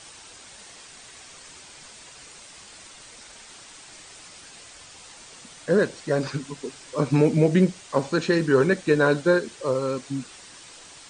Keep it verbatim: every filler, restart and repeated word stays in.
Evet, yani mo mobbing aslında şey bir örnek. Genelde, eee